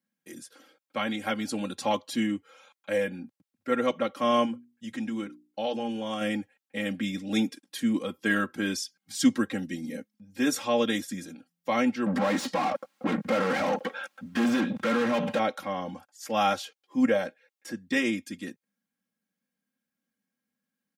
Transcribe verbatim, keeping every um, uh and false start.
is finding, having someone to talk to. And better help dot com, you can do it all online and be linked to a therapist. Super convenient. This holiday season, find your bright spot with BetterHelp. Visit betterhelp.com slash who dat today to get